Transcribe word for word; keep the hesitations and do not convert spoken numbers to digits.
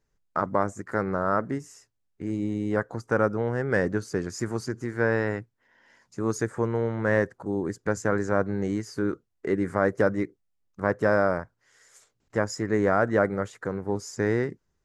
à base de cannabis e é considerado um remédio. Ou seja, se você tiver, se você for num médico especializado nisso, ele vai te, adi- vai te, a- te auxiliar diagnosticando você.